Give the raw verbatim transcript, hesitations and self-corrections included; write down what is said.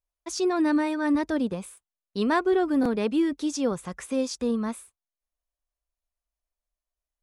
私の名前は名取です。今ブログのレビュー記事を作成しています。